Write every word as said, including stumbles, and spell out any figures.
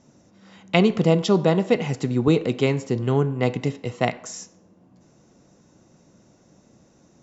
Any potential benefit has to be weighed against the known negative effects.